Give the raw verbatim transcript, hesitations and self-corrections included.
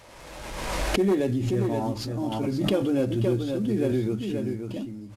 Quelle est la différence entre le bicarbonate de soude et l'allégor chimique ?